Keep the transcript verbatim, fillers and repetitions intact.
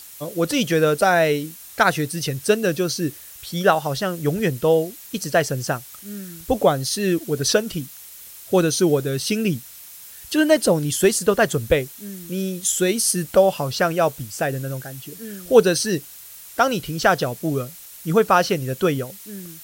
呃，我自己觉得在大学之前真的就是疲劳好像永远都一直在身上，嗯，不管是我的身体或者是我的心理，就是那种你随时都在准备，嗯，你随时都好像要比赛的那种感觉，嗯，或者是当你停下脚步了，你会发现你的队友，嗯，